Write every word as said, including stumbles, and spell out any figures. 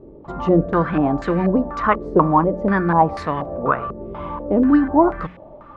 gentle hand. So when we touch someone, it's in a nice, soft way. And we work